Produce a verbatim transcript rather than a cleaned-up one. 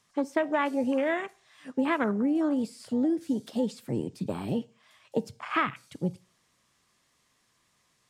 I'm so glad you're here. We have a really sleuthy case for you today. It's packed with